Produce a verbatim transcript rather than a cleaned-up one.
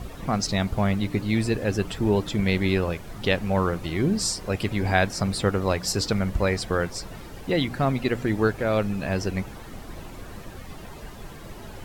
standpoint, you could use it as a tool to maybe like get more reviews. Like if you had some sort of like system in place where it's, yeah, you come, you get a free workout, and as an